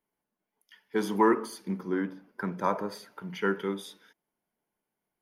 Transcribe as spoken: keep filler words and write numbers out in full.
His works include cantatas, concertos.